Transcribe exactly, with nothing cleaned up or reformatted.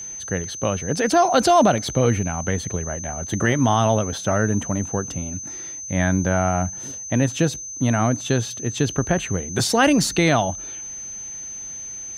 It's great exposure. It's it's all it's all about exposure now, basically right now. It's a great model that was started in twenty fourteen, and uh, and it's just you know it's just it's just perpetuating the sliding scale.